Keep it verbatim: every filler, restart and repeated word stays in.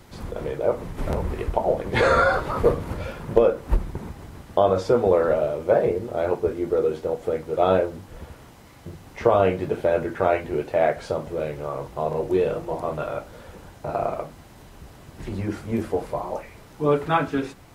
I mean, that would, that would be appalling. But on a similar uh, vein, I hope that you brothers don't think that I'm trying to defend or trying to attack something on, on a whim, on a uh, youth, youthful folly. Well, it's not just